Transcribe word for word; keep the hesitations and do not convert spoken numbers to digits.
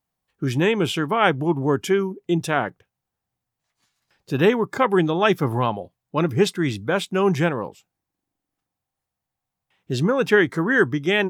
whose name has survived World War Two intact. Today we're covering the life of Rommel, one of history's best-known generals. His military career began